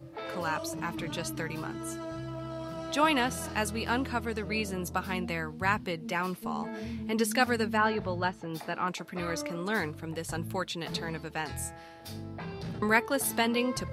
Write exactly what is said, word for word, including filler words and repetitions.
collapse after just thirty months. Join us as we uncover the reasons behind their rapid downfall and discover the valuable lessons that entrepreneurs can learn from this unfortunate turn of events. From reckless spending to